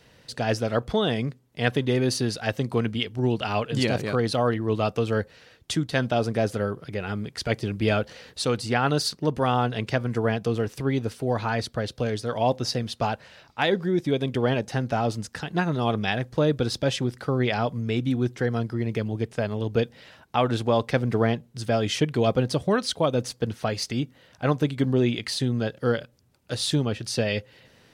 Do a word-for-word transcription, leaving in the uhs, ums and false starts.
guys that are playing. Anthony Davis is, I think, going to be ruled out, and yeah, Steph yeah. Curry is already ruled out. Those are two ten thousand guys that are, again, I'm expected to be out. So it's Giannis, LeBron, and Kevin Durant. Those are three of the four highest priced players. They're all at the same spot. I agree with you. I think Durant at ten thousand is kind, not an automatic play, but especially with Curry out, maybe with Draymond Green, again, we'll get to that in a little bit, out as well. Kevin Durant's value should go up, and it's a Hornets squad that's been feisty. I don't think you can really assume that, or assume, I should say,